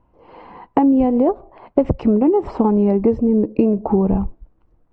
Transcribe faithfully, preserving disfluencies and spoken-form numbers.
Am yal iḍ, ad kemmlen ad ffɣen yirgazen ineggura.